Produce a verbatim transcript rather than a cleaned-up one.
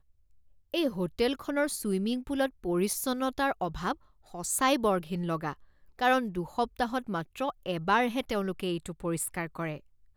এই হোটেলখনৰ ছুইমিং পুলত পৰিচ্ছন্নতাৰ অভাৱ সঁচাই বৰ ঘিণ লগা কাৰণ দুসপ্তাহত মাত্ৰ এবাৰহে তেওঁলোকে এইটো পৰিষ্কাৰ কৰে।